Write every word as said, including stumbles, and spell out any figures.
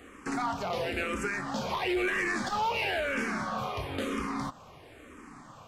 Cops out right now saying, "Why you ladies going?"